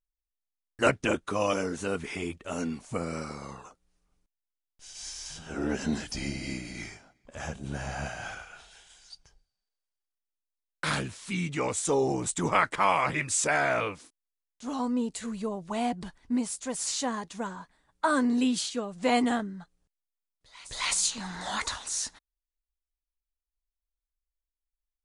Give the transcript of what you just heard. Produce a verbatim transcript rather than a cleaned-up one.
Let the coils of hate unfurl. Serenity at last. I'll feed your souls to Hakkar himself. Draw me to your web, Mistress Shadra. Unleash your venom. Bless you, mortals.